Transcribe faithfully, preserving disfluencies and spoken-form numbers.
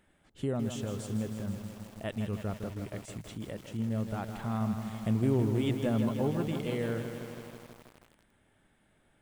here on the show, submit them at needledropwxut at gmail dot com, and we will read them over the air